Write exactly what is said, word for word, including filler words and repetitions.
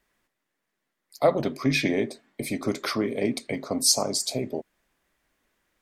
I would appreciate if you could create a concise table.